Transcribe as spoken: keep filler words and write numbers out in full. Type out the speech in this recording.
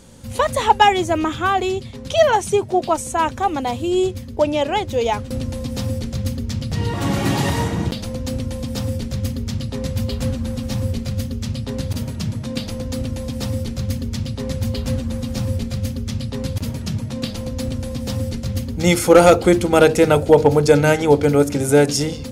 Fuata habari za mahali kila siku kwa saa kama na hii kwenye redio yako. Ni furaha kwetu mara tena kuwa pamoja nanyi wapendwa wasikilizaji